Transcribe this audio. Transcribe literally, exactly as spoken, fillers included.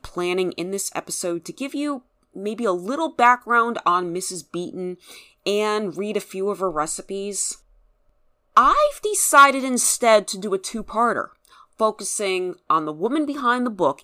planning in this episode to give you maybe a little background on Missus Beaton and read a few of her recipes. I've decided instead to do a two-parter, focusing on the woman behind the book